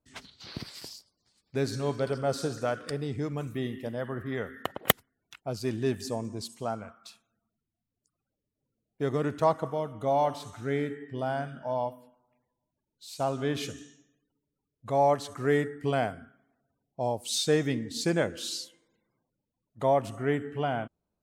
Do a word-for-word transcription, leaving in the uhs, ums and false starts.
There's no better message that any human being can ever hear as he lives on this planet. We are going to talk about God's great plan of salvation, God's great plan of saving sinners, God's great plan